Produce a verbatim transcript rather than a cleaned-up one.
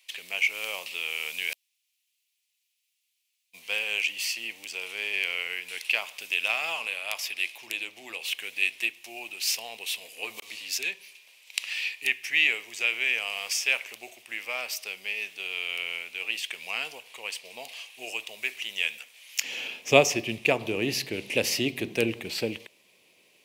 majeur de nuages. Beige, ici, vous avez une carte des lares. Les lares, c'est les coulées de boue lorsque des dépôts de cendres sont remobilisés. Et puis, vous avez un cercle beaucoup plus vaste, mais de, de risque moindre, correspondant aux retombées pliniennes. Ça, c'est une carte de risque classique, telle que celle